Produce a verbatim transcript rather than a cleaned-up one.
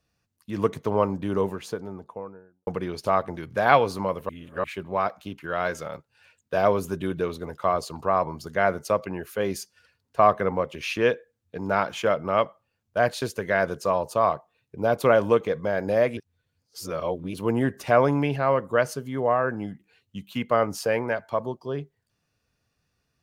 you look at the one dude over sitting in the corner, nobody was talking to. That was the motherfucker you should watch, keep your eyes on. That was the dude that was going to cause some problems. The guy that's up in your face talking a bunch of shit and not shutting up, that's just a guy that's all talk. And that's what I look at Matt Nagy. So when you're telling me how aggressive you are and you, you keep on saying that publicly,